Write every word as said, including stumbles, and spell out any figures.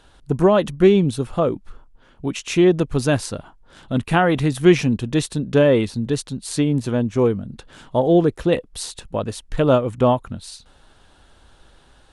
The bright beams of hope, which cheered the possessor, and carried his vision to distant days and distant scenes of enjoyment, are all eclipsed by this pillar of darkness.